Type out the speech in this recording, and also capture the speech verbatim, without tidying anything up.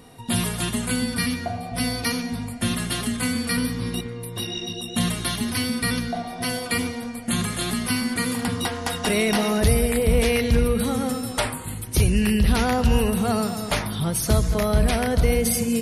प्रेमरे लुह चिन्हा मुह हस परदेशी